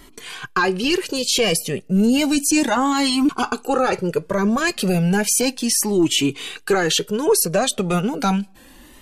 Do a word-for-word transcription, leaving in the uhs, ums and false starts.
А верхней частью не вытираем, а аккуратненько промакиваем на всякий случай краешек носа, да, чтобы, ну, там...